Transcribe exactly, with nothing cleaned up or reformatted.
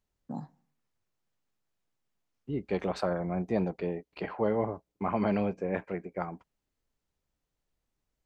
No. Y qué clase, no entiendo, qué, qué juegos más o menos ustedes practicaban.